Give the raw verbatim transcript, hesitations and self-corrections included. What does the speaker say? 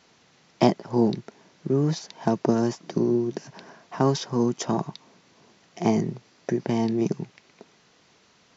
at home Ruth helps do the household chores and prepares meals